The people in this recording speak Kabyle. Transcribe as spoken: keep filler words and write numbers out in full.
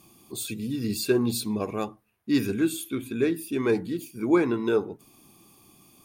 seg yidisan-is merra, idles, tutlayt, timagit d wayen-nniḍen.